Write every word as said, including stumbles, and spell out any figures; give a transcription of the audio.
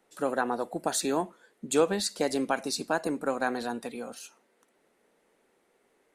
Programa d'ocupació, joves que hagen participat en programes anteriors.